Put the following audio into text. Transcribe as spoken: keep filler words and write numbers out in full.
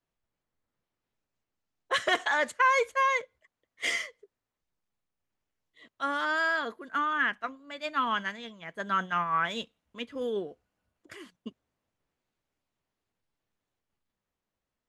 เออใช่ใช่เออคุณอ้ออะต้องไม่ได้นอนนะอย่างเงี้ยจะนอนน้อยไม่ถูก